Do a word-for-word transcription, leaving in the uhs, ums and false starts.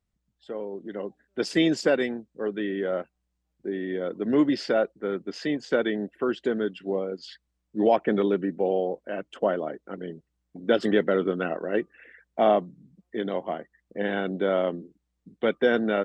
So, you know, the scene setting or the uh, the uh, the movie set, the the scene setting first image was you walk into Libby Bowl at twilight. I mean, it doesn't get better than that, right? Uh, in Ojai. And um, but then uh,